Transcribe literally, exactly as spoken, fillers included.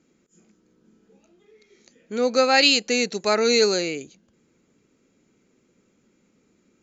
ну говори ты тупорылый